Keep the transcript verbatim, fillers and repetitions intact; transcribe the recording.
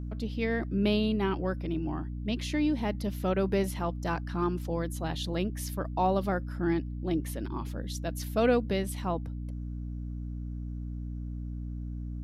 to hear may not work anymore. Make sure you head to photobizhelp.com forward slash links for all of our current links and offers. That's photobizhelp.